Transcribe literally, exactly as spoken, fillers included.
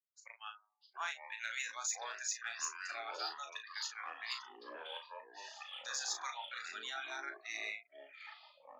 de forma, no hay en la vida básicamente si no es trabajando, tenés que hacer algo. Entonces es súper complejo venir a hablar eh,